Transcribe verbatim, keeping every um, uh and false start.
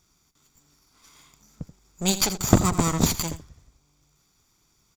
митинг в хабаровске